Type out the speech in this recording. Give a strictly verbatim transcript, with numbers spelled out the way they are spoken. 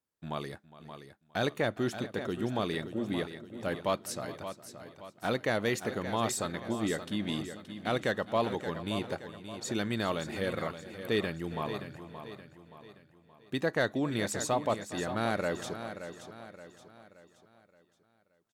Jumalia. Älkää pystyttäkö jumalien kuvia tai patsaita. Älkää veistäkö maassanne kuvia kiviin, älkääkä palvoko niitä, sillä minä olen Herra, teidän Jumalanne. Pitäkää kunniassa sapattia ja määräykset.